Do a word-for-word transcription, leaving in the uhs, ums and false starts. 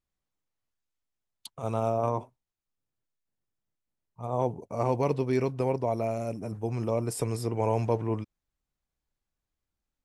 انا اهو اهو برضه بيرد برضه على الالبوم اللي هو لسه منزله مروان بابلو.